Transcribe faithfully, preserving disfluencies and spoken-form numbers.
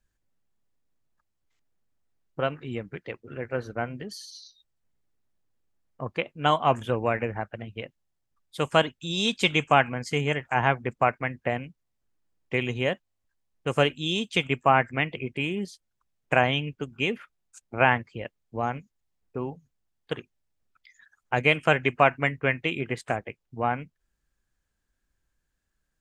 from E M P table. Let us run this. Okay, now observe what is happening here. So for each department, see here, I have department ten till here. So for each department, it is trying to give rank here. One, two, three. Again, for department twenty, it is starting. One,